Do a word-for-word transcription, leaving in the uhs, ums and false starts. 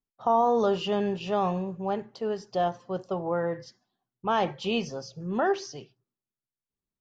Paul Lejeune went to his death with the words, "My Jesus, mercy!"